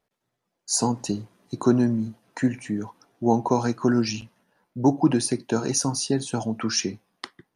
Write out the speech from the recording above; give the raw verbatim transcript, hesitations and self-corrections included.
Santé, économie, culture ou encore écologie, beaucoup de secteurs essentiels seront touchés.